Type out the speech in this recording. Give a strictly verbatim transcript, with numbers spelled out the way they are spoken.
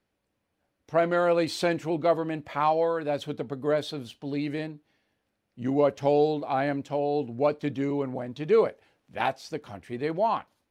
primarily central government power. That's what the progressives believe in. You are told, I am told what to do and when to do it. That's the country they want.